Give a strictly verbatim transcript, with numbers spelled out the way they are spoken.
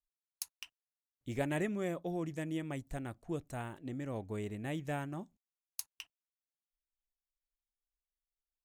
igana rĩmwe ũhũrithanie maita na kuota nĩ mĩrongo ĩrĩ na ithano.